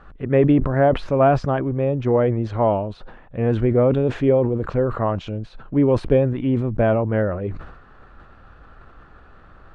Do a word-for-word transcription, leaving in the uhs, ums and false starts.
It may be perhaps the last night we may enjoy in these halls, and as we go to the field with a clear conscience, we will spend the eve of battle merrily.